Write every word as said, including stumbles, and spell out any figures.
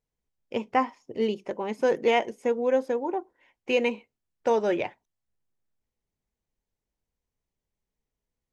Estás lista. Con eso ya seguro, seguro, tienes todo ya.